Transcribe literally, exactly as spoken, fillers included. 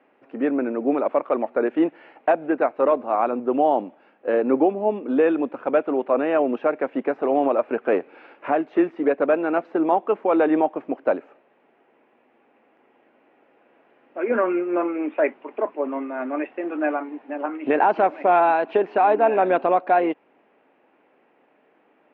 كبير من النجوم الافارقه المحترفين ابدت اعتراضها على انضمام نجومهم للمنتخبات الوطنيه والمشاركه في كاس الامم الافريقيه. هل تشيلسي بيتبنى نفس الموقف ولا ليه موقف مختلف؟ للاسف تشيلسي ايضا لم يتلقى اي